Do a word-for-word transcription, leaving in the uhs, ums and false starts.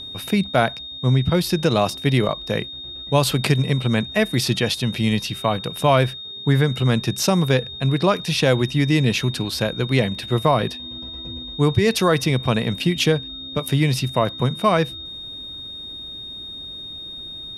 of feedback when we posted the last video update. Whilst we couldn't implement every suggestion for Unity five point five, we've implemented some of it and we'd like to share with you the initial toolset that we aim to provide. We'll be iterating upon it in future, but for Unity five point five,